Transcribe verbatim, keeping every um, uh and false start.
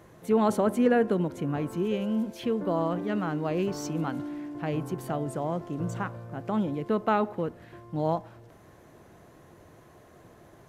照我所知咧，到目前為止已經超過一萬位市民係接受咗檢測。嗱，當然亦都包括我。